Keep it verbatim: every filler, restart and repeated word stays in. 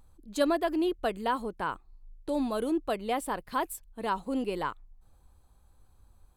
जमदग्नी पडला होता, तो मरुन पडल्यासारखाच राहून गेला.